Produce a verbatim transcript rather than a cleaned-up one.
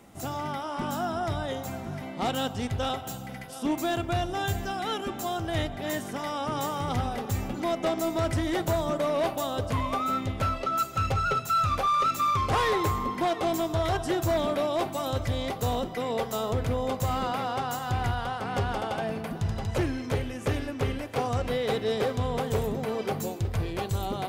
হারা জিতা সুবের বেলায় তার মনে কেসায় মদন মাঝি বড় মাঝি মদন মাঝি বড় মাঝি কত নাও ডোবায় ঝিলমিল ঝিলমিল করে রে ময়ূর পঙ্খে না